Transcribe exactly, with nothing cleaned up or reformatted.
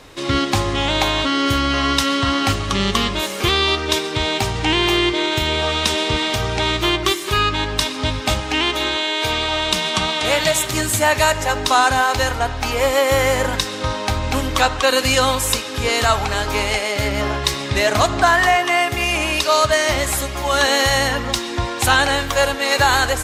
Él es quien se agacha para ver la tierra, nunca perdió siquiera una guerra. Derrota al enemigo de su pueblo, sana enfermedades.